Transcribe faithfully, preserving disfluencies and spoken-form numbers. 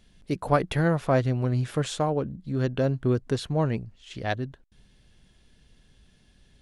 It quite terrified him when he first saw what you had done to it this morning," she added.